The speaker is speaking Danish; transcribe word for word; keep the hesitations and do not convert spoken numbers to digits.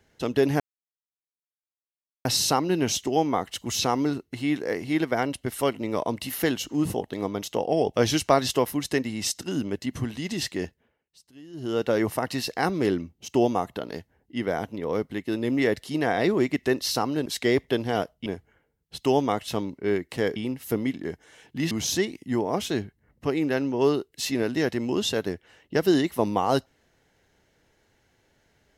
som den her samlende stormagt skulle samle hele, hele verdens befolkninger om de fælles udfordringer, man står over. Og jeg synes bare, det står fuldstændig i strid med de politiske stridigheder, der jo faktisk er mellem stormagterne i verden i øjeblikket. Nemlig, at Kina er jo ikke den samlende skab, den her stormagt, som øh, kan en familie. Lige U C jo også på en eller anden måde signalerer det modsatte. Jeg ved ikke, hvor meget